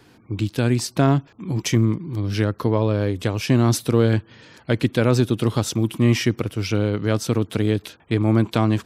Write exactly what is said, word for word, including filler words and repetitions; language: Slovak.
gitarista, učím žiakov, ale aj ďalšie nástroje. Aj keď teraz je to trocha smutnejšie, pretože viacero tried je momentálne v